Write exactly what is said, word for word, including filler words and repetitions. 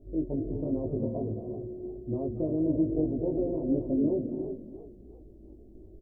Tem como funcionar o que eu estou falando. Nós queremos um povo governado, mas não